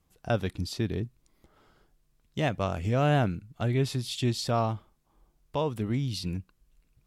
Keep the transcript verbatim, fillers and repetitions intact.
ever considered. Yeah, but here I am. I guess it's just uh part of the reason